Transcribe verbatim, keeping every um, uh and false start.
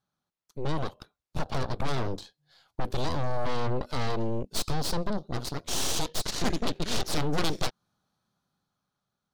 Murloc pop out of the ground with the little um, um, skull symbol. I was like, shit. So I'm running back.